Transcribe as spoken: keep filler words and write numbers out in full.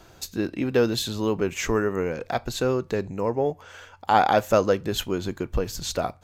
Even though this is a little bit shorter of an episode than normal, I, I felt like this was a good place to stop.